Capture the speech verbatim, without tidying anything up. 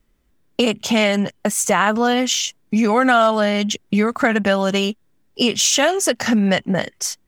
It can establish your knowledge, your credibility. It shows a commitment